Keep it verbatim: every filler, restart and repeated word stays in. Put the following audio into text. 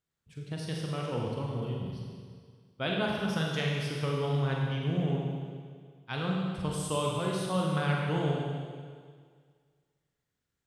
چون کسی اصلا برای آواتار مهم نیست. ولی وقتی مثلا جنگ ستارگان اومد بیرون، الان تا سالهای سال مردم